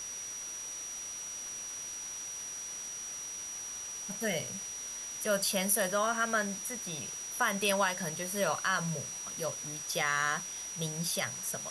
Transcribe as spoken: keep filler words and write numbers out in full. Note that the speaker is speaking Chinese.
对，就潜水之后，他们自己饭店外可能就是有按摩、有瑜伽、冥想什么